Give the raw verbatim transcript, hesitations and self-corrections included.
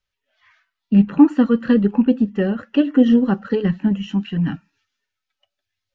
Il prend sa retraite de compétiteur quelques jours après la fin du championnat.